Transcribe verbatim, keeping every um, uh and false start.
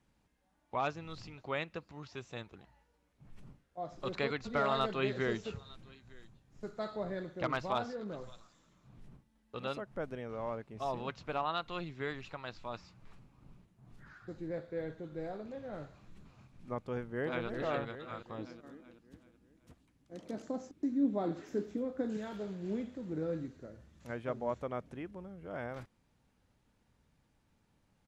Quase nos cinquenta por sessenta ali. Ó, ou tu quer que eu te espero lá na Torre Verde? Você tá correndo pelo vale fácil. Ou não? Tô dando... Só que pedrinha da hora aqui em Ó, cima. Vou te esperar lá na Torre Verde, acho que é mais fácil. Se eu estiver perto dela, melhor. Na Torre Verde é, é melhor. melhor. É que é só seguir o vale, porque você tinha uma caminhada muito grande, cara. Aí já bota na tribo, né? Já era.